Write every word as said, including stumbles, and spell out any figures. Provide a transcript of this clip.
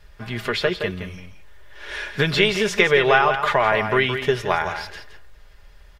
have you forsaken me?" Then Jesus gave a loud cry and breathed his last.